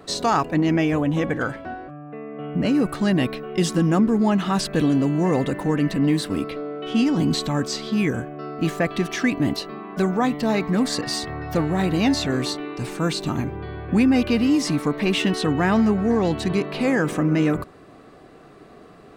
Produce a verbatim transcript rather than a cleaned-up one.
stop an M A O inhibitor. Mayo Clinic is the number one hospital in the world according to Newsweek. Healing starts here. Effective treatment, the right diagnosis, the right answers the first time. We make it easy for patients around the world to get care from Mayo Clinic.